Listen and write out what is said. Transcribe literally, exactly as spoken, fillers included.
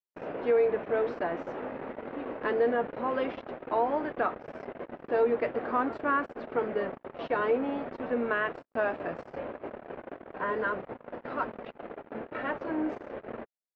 during the process, and then I've polished all the dots, so you get the contrast from the shiny to the matte surface. And I've cut patterns